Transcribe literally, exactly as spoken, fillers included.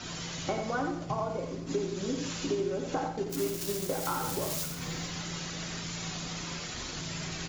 And once all that is ready, they will start to bring in the artwork.